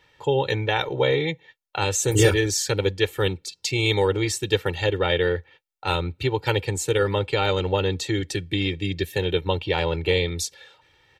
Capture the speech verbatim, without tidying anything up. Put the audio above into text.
in that way, uh, since yeah. it is kind of a different team, or at least the different head writer. Um, people kind of consider Monkey Island one and two to be the definitive Monkey Island games.